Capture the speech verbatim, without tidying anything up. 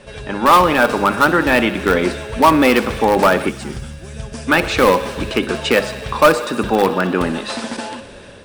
and rolling over one hundred eighty degrees one metre before a wave hits you. Make sure you keep your chest close to the board when doing this.